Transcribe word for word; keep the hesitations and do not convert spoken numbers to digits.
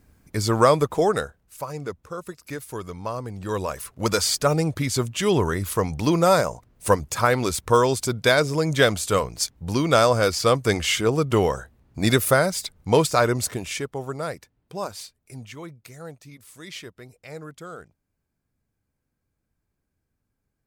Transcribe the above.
is around the corner. Find the perfect gift for the mom in your life with a stunning piece of jewelry from Blue Nile. From timeless pearls to dazzling gemstones, Blue Nile has something she'll adore. Need it fast? Most items can ship overnight. Plus, enjoy guaranteed free shipping and return.